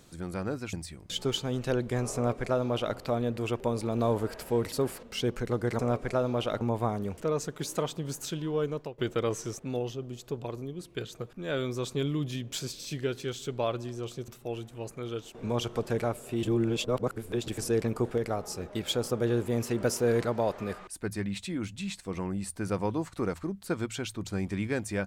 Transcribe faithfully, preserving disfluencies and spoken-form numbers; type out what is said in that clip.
związane ze sztuką. Sztuczna inteligencja naprawdę może aktualnie dużo pomóc dla nowych twórców przy programowaniu, naprawdę może armowaniu. Teraz jakoś strasznie wystrzeliło i na topie teraz jest, może być to bardzo niebezpieczne. Nie wiem, zacznie ludzi prześcigać jeszcze bardziej, zacznie tworzyć własne rzeczy. Może potrafi wyjść z rynku pracy i przez to będzie więcej bezrobotnych. Specjaliści już dziś tworzą listy zawodów, które wkrótce wyprze sztuczna inteligencja.